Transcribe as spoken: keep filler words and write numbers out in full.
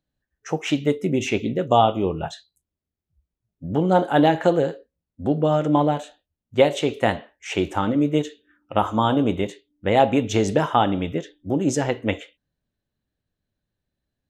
çok şiddetli bir şekilde bağırıyorlar. Bundan alakalı bu bağırmalar gerçekten şeytani midir, rahmani midir veya bir cezbe hali midir? Bunu izah etmek